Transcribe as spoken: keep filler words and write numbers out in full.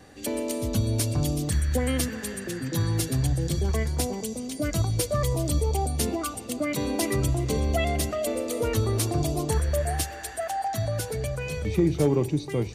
Dzisiejsza uroczystość